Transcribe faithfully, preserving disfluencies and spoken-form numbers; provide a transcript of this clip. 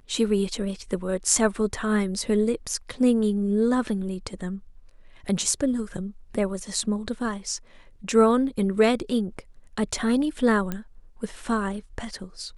She reiterated the words several times, her lips clinging lovingly to them, and just below them there was a small device, drawn in red ink, a tiny flower with five petals.